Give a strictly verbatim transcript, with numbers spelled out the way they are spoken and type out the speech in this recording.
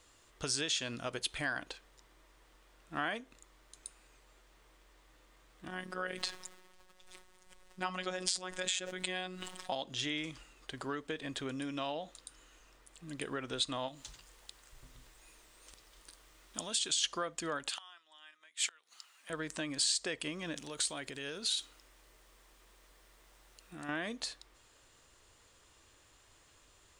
position of its parent. Alright? Alright, great. Now I'm going to go ahead and select that ship again. Alt G to group it into a new null. I'm going to get rid of this null. Now let's just scrub through our timeline and make sure everything is sticking, and it looks like it is. Alright.